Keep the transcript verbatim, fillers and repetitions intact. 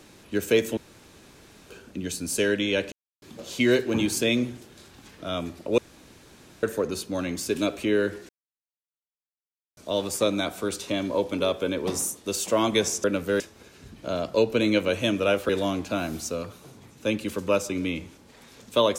your faithfulness and your sincerity. I can hear it when you sing. Um, I wasn't prepared for it this morning, sitting up here. All of a sudden, that first hymn opened up, and it was the strongest in a very uh, opening of a hymn that I've heard for a long time. So thank you for blessing me. Felt like